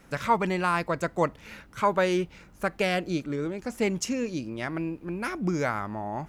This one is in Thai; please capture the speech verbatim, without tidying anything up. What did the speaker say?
จะเข้าไปในไลน์กว่าจะกดเข้าไปสแกนอีกหรือมันก็เซ็นชื่ออีกอย่างเงี้ยมันมันน่าเบื่อหมอ